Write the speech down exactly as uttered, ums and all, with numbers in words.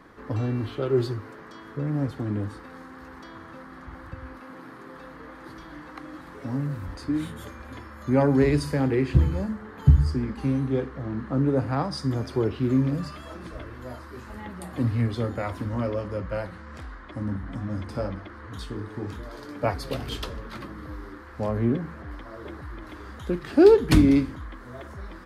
behind the shutters are very nice windows. One, two. We are raised foundation again, so you can get um, under the house, and that's where heating is. And here's our bathroom. Oh, I love that back on the, on the tub. It's really cool. Backsplash. Water heater. There could be